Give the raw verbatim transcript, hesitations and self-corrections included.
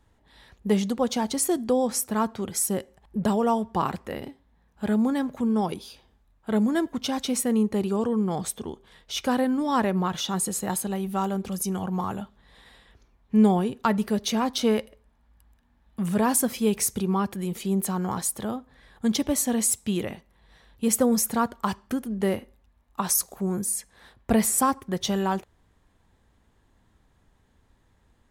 Deci după ce aceste două straturi se dau la o parte, rămânem cu noi, rămânem cu ceea ce este în interiorul nostru și care nu are mari șanse să iasă la iveală într-o zi normală. Noi, adică ceea ce vrea să fie exprimat din ființa noastră, începe să respire. Este un strat atât de ascuns, presat de celălalt.